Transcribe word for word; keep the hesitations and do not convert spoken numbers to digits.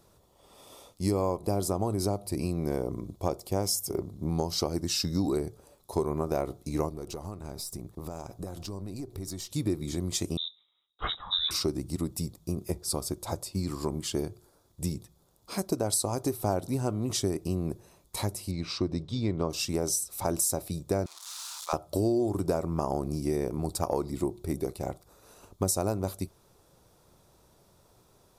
یا در زمان ضبط این پادکست ما شاهد شیوع کرونا در ایران و جهان هستیم و در جامعه پزشکی به ویژه میشه این شدگی رو دید، این احساس تطهیر رو میشه دید. حتی در ساعت فردی هم میشه این تطهیر شدگی ناشی از فلسفیدن و غور در معانی متعالی رو پیدا کرد. مثلا وقتی